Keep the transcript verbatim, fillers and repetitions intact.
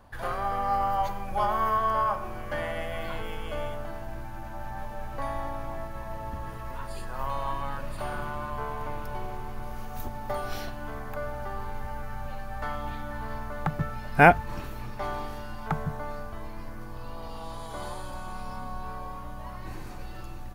Come what may, it's our town. Ah.